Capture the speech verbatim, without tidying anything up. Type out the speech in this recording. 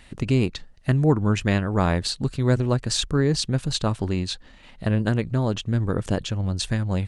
at the gate, and Mortimer's man arrives, looking rather like a spurious Mephistopheles and an unacknowledged member of that gentleman's family.